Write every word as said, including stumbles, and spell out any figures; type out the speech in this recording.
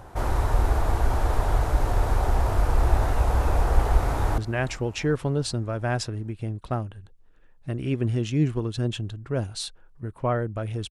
His natural cheerfulness and vivacity became clouded, and even his usual attention to dress, required by his